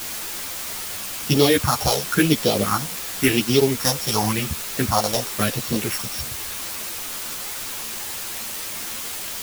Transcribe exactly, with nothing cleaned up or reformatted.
Die neue Partei kündigte aber an, die Regierung Gentiloni im Parlament weiter zu unterstützen.